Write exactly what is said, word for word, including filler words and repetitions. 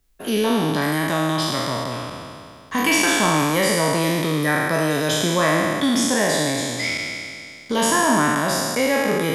La muntanya té el nostre poble. Aquestes famílies gaudien d'un llarg període estiuenc d'uns tres mesos. La Sara Matas era propietat